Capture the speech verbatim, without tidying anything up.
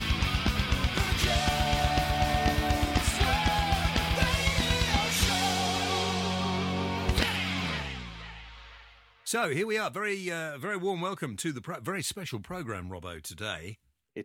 So here we are, very uh, very warm welcome to the pro- very special programme, Robbo, today. It